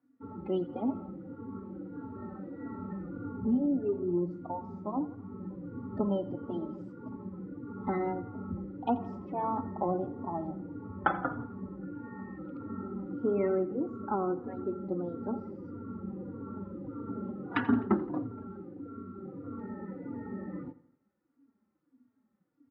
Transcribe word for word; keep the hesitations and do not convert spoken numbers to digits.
Breathe in. We will use also tomato paste and extra olive oil. Here it is, our grated tomatoes.